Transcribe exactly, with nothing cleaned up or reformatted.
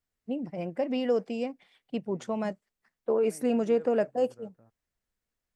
नहीं, भयंकर भीड़ होती है कि पूछो मत। तो इसलिए मुझे तो लगता है कि